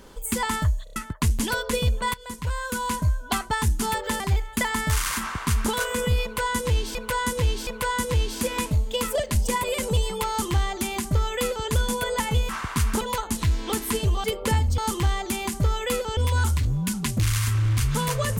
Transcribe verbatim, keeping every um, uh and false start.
No be by my power, Baba God a leta. Kori ba mi ṣe ba mi ṣe ba mi ṣe kí tún jayé mi wọ́n máa lè torí olówó láyé. Kọ́mọ̀ mo ti mọ̀ ti gbájọ́ máa lè torí olúmọ̀. Owó